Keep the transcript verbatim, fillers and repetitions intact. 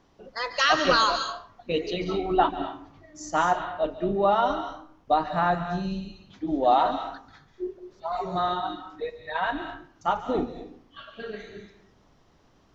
Angka apa? Oke, cikgu ulang. Satu, dua bahagi dua sama dengan satu.